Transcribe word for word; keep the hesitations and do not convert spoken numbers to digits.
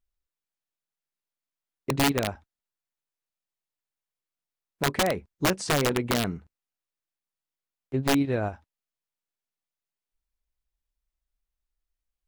Edita. Okay, let's say it again. Edita.